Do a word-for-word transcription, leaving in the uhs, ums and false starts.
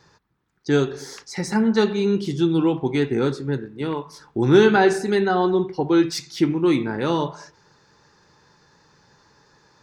즉 세상적인 기준으로 보게 되어지면은요, 오늘 말씀에 나오는 법을 지킴으로 인하여